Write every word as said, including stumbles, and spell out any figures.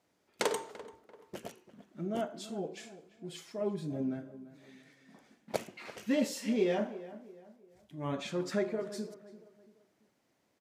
And that torch was frozen in there. This here, right, shall we take it over to